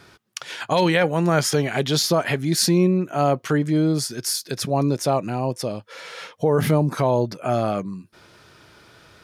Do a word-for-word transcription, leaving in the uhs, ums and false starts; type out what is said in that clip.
Oh yeah, one last thing. I just saw. Have you seen uh, previews? It's it's one that's out now. It's a horror film called um,